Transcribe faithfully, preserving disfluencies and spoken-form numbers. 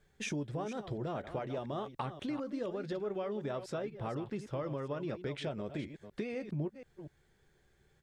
શોધવાના થોડા અઠવાડિયામાં આટલી બધી અવરજવર વાળું વ્યાવસાયિક ભાડુતી સ્થળ મળવાની અપેક્ષા નહોતી. તે એક મોટી